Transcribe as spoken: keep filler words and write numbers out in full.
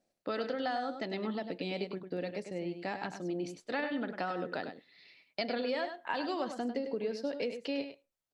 Por otro lado, tenemos la pequeña agricultura que se dedica a suministrar al mercado local. En realidad, algo bastante curioso es que